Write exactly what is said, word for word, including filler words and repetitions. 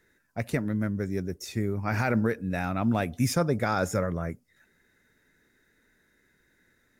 I can't remember the other two. I had them written down. I'm like, these are the guys that are like